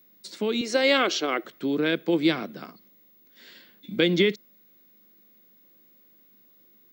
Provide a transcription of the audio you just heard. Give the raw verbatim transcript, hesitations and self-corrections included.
Izajasza, które powiada: będziecie